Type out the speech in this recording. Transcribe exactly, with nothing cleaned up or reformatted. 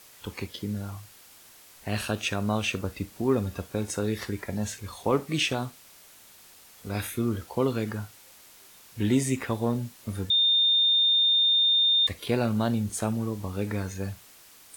תוקקים אליו. היה אחד שאמר שבטיפול המטפל צריך להיכנס לכל פגישה, ואפילו לכל רגע, בלי זיכרון ובלי תסתכל על מה נמצא מולו ברגע הזה,